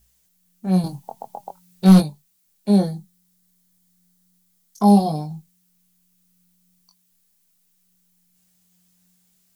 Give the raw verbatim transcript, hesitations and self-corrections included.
응, 응, 응, 어.